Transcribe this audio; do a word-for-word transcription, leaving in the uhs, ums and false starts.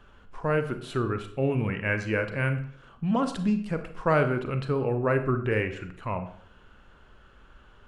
private service only as yet, and must be kept private until a riper day should come.